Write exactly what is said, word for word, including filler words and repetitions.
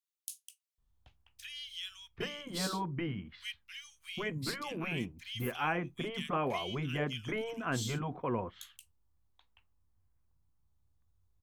Three yellow bees with blue wings. They hide three flowers. We get green and yellow colors.